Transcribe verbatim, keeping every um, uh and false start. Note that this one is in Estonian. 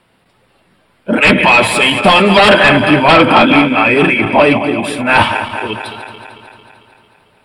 Rebaseid on varemgi Valga linna eri paigus nähtud.